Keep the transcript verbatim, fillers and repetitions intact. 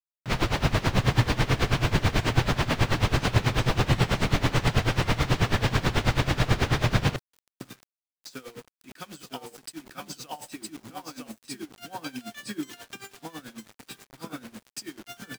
One, two, one, two, one, one, two.